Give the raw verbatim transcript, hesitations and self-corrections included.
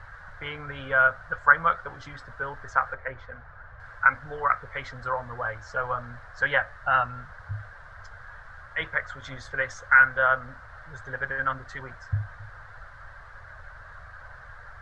being the uh, the framework that was used to build this application, and more applications are on the way. So um, so yeah, um, Apex was used for this and um, was delivered in under two weeks.